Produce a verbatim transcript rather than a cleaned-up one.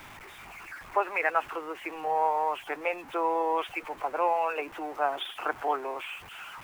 Pois mira, nos producimos sementos tipo padrón, leitugas, repolos,